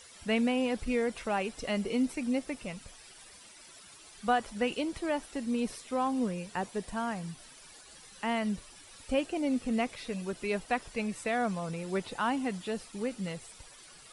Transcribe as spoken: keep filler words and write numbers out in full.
They may appear trite and insignificant, but they interested me strongly at the time, and, taken in connection with the affecting ceremony which I had just witnessed,